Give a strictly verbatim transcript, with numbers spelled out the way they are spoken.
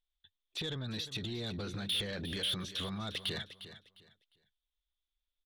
Термин «истерия» обозначает бешенство матки.